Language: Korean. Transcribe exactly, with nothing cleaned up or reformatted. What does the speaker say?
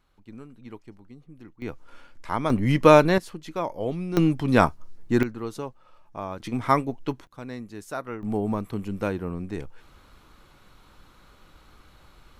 보기는 이렇게 보기는 힘들고요. 다만 위반의 소지가 없는 분야, 예를 들어서 아, 지금 한국도 북한에 이제 쌀을 뭐 오만 톤 준다 이러는데요.